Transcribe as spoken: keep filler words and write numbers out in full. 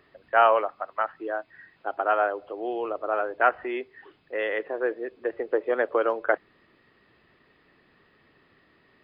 supermercado, la farmacia, la parada de autobús, la parada de taxi. Eh, estas des- desinfecciones fueron casi